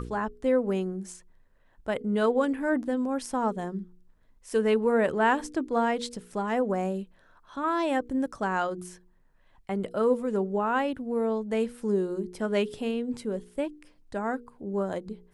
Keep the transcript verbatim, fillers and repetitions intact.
flapped their wings, but no one heard them or saw them, so they were at last obliged to fly away, high up in the clouds, and over the wide world they flew till they came to a thick, dark wood,